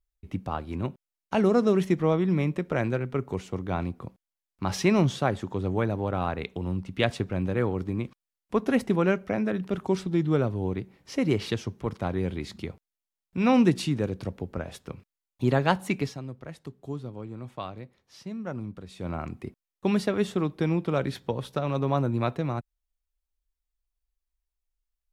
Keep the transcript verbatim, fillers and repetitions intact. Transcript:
e ti paghino, allora dovresti probabilmente prendere il percorso organico. Ma se non sai su cosa vuoi lavorare o non ti piace prendere ordini, potresti voler prendere il percorso dei due lavori se riesci a sopportare il rischio. Non decidere troppo presto. I ragazzi che sanno presto cosa vogliono fare sembrano impressionanti, come se avessero ottenuto la risposta a una domanda di matematica